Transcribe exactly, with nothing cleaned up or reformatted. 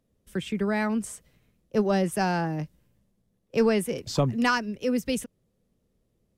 for shoot-arounds. It was, uh, it was it, Some, not, it was basically